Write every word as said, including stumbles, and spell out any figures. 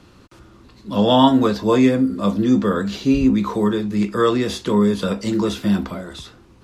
Along with William of Newburgh, he recorded the earliest stories of English vampires.